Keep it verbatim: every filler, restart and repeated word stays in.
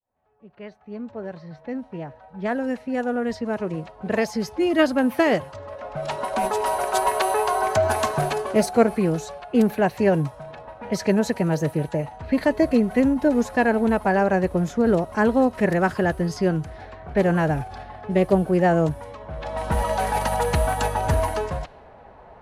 Y que es tiempo de resistencia. Ya lo decía Dolores Ibarruri, resistir es vencer. Scorpius, inflación. Es que no sé qué más decirte. Fíjate que intento buscar alguna palabra de consuelo, algo que rebaje la tensión. Pero nada, ve con cuidado.